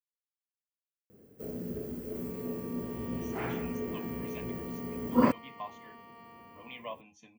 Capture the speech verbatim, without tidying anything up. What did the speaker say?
Sessions of presenters include Toby Foster, Roni Robinson,